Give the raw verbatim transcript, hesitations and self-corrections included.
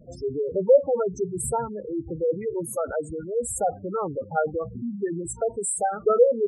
حکومت که به سهم اعتباری استاد از جمله ثبت نام و پرداختی به نسبت سهم دارای